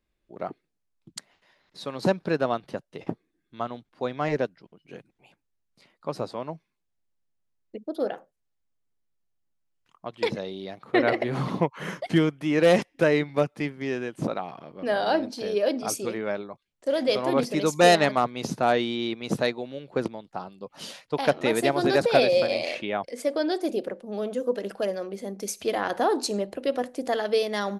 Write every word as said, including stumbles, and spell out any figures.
Sono sempre davanti a te, ma non puoi mai raggiungermi. Cosa sono? Il futuro. Oggi sei ancora più, più diretta e imbattibile del no, no, oggi, oggi alto sì. livello. Te l'ho detto, sono partito bene, ma mi stai, mi stai comunque smontando. Tocca eh, a te, vediamo se riesco a restare in scia. Secondo te ti propongo un gioco per il quale non mi sento ispirata? Oggi mi è proprio partita la vena un